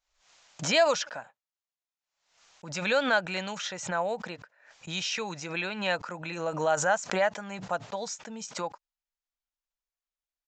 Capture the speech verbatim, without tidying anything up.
«Девушка!» Удивленно оглянувшись на окрик, еще удивленнее округлила глаза, спрятанные под толстыми стеклами.